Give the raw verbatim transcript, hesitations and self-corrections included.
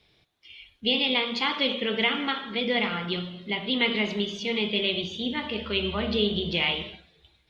Viene lanciato il programma Vedo Radio, la prima trasmissione televisiva che coinvolge i D J.